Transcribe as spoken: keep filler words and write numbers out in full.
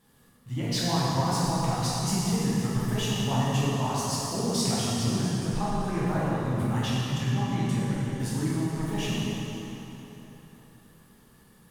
The X Y Advisor podcast is intended for professional financial advice. All discussions limited to publicly available information and do not be interpreted as legal or professional.